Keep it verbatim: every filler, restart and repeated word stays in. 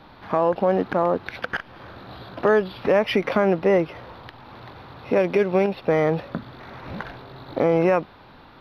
hollow pointed pellets. Bird's actually kind of big. He's got a good wingspan, and he's got